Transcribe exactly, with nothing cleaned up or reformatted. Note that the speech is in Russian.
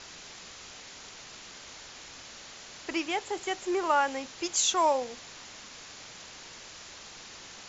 привет сосед с миланой пить шоу